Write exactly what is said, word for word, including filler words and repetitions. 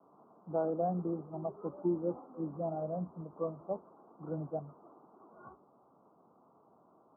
The island is one of the two West Frisian Islands in the province of Groningen.